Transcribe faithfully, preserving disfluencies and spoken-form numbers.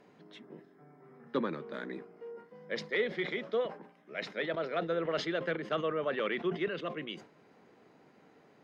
Toma nota, Annie. Steve, hijito, la estrella más grande del Brasil ha aterrizado en Nueva York y tú tienes la primicia.